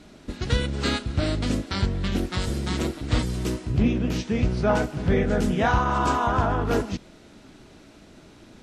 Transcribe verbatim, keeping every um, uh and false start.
Liebe steht seit vielen Jahren